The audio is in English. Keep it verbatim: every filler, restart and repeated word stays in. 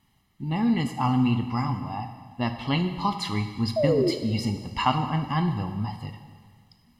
Known as Alameda Brownware, their plain pottery was built using the paddle and anvil method.